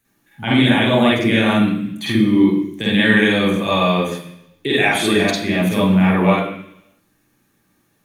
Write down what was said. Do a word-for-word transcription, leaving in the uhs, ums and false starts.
I mean, I don't like to get on to the narrative of it absolutely has to be on film no matter what.